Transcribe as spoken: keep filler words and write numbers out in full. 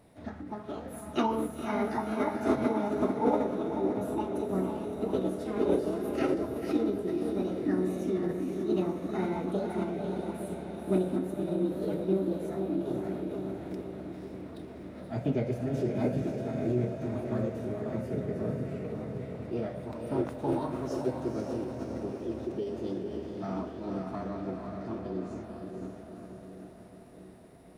pockets. And um, I've helped to learn from all the people perspective on the biggest challenges and opportunities when it comes to, you know, uh, data analytics, when it comes to the media building side of it. I think I just mentioned I think it's not really too much money to answer because yeah, from, from our perspective, I think we're incubating uh, more than five hundred companies.